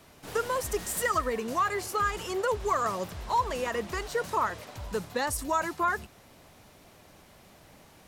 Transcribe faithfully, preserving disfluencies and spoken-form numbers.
The most exhilarating water slide in the world, only at Adventure Park, the best water park